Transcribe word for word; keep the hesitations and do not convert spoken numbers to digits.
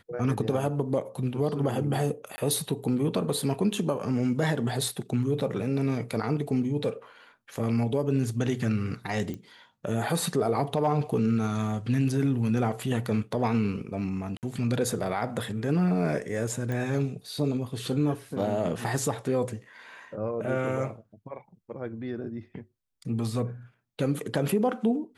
انا واحد كنت يعني بحب ب... كنت برضه بفصله بحب ح- حصة الكمبيوتر، بس ما كنتش ببقى منبهر بحصة الكمبيوتر لان انا كان عندي كمبيوتر، فالموضوع بالنسبة لي كان عادي. آه، حصة الالعاب طبعا كنا بننزل ونلعب فيها، كان طبعا لما نشوف مدرس الالعاب داخل لنا يا سلام، خصوصا لما يخش لنا في في حصة احتياطي. اه دي آه، تبقى فرحة فرحة كبيرة دي. بالظبط. كان في كان في برضه